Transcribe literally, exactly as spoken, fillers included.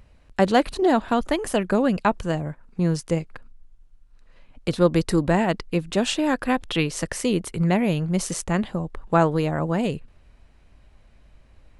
"I'd like to know how things are going up there," mused Dick. "It will be too bad if Josiah Crabtree succeeds in marrying Missus Stanhope while we are away."